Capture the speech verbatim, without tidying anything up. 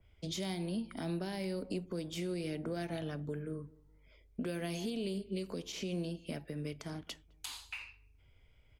kijani ambayo ipo juu ya duara la buluu. Duara hili liko chini ya pembe tatu.